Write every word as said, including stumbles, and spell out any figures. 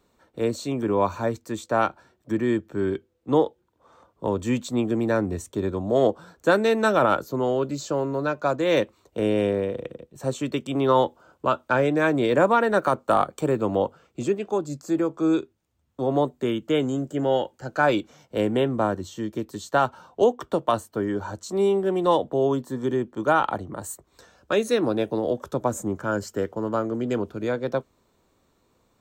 シングルを輩出したグループのじゅういちにん組なんですけれども、残念ながらそのオーディションの中で、えー、最終的にの、まあ、アイエヌアイ に選ばれなかったけれども、非常にこう実力を持っていて人気も高い、えー、メンバーで集結したオクトパスというはちにん組のボーイズグループがあります。まあ、以前もね、このオクトパスに関してこの番組でも取り上げた